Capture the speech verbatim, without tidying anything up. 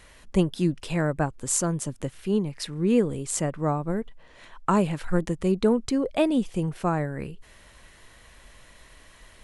"Think you'd care about the Sons of the Phoenix, really," said Robert. "I have heard that they don't do anything fiery."